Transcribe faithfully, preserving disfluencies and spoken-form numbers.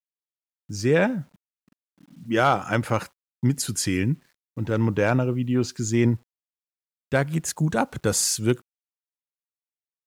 sehr, ja, einfach mitzuzählen und dann modernere Videos gesehen. Da geht's gut ab. Das wirkt